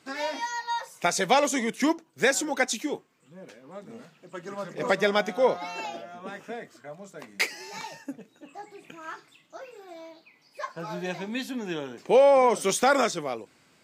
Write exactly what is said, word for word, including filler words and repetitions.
Θα σε βάλω στο YouTube δέσιμο κατσικιού. Ναι, ρε, βάλτε, ρε. Επαγγελματικό. Επαγγελματικό. Like thanks, χαμός θα γίνει. Θα του διαφημίσουμε δηλαδή. Πω, στο Star να σε βάλω.